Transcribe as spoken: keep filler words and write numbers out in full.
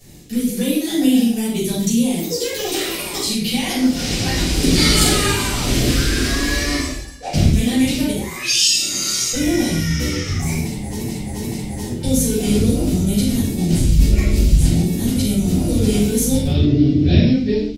With Rainbow Moving Rabbit on D N, you can. Rainbow Moving Rabbit. Also available on all major platforms. And on all the